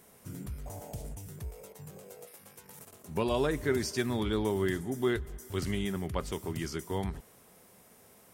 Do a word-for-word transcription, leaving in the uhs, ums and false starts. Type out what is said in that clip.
Балалайка растянул лиловые губы, по-змеиному подсокал языком